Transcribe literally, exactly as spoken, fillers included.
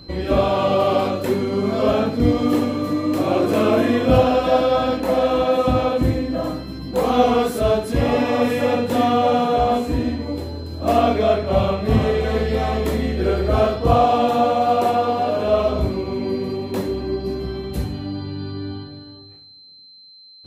Ya Tuhanku, ajarilah kami kuasa cinta-Mu, agar kami dekat padamu.